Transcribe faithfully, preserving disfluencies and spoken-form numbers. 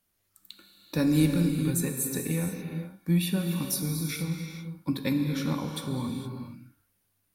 Daneben übersetzte er Bücher französischer und englischer Autoren.